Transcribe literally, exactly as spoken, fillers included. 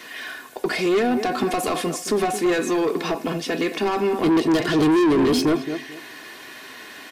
okay, da kommt was auf uns zu, was wir so überhaupt noch nicht erlebt haben. Und in der Pandemie nämlich, ne?